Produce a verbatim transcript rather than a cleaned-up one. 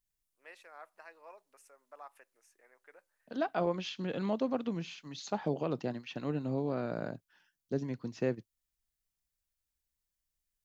ماشي، انا عارف دي حاجه غلط، بس انا بلعب فتنس يعني وكده. لا، هو مش م- الموضوع برضو مش مش صح وغلط، يعني مش هنقول ان هو لازم يكون ثابت.